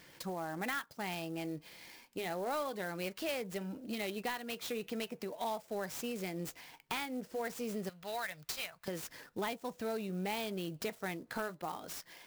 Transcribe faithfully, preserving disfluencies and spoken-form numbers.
tour and we're not playing and, you know, we're older and we have kids and, you know, you got to make sure you can make it through all four seasons and four seasons of boredom too, because life will throw you many different curveballs.